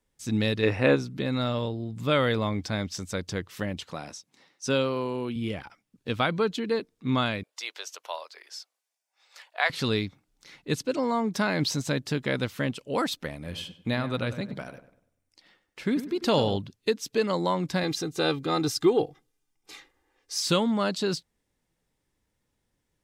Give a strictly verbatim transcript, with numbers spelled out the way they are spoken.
admit it has been a very long time since I took French class. So, yeah, if I butchered it, my deepest apologies. Actually, it's been a long time since I took either French or Spanish, now that I think about it. Truth be told, it's been a long time since I've gone to school. So much has